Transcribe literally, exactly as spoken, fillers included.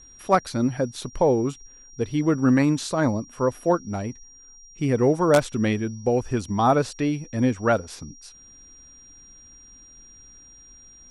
Flexen had supposed that he would remain silent for a fortnight. He had overestimated both his modesty and his reticence.